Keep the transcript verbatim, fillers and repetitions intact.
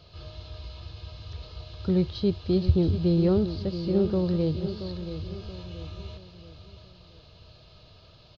включи песню бейонсе сингл ледис